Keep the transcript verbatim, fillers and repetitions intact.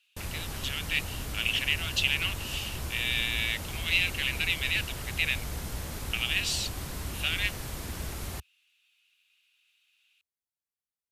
Precisamente al ingeniero, al chileno, eh, cómo veía el calendario inmediato, porque tienen Alavés, Zagreb,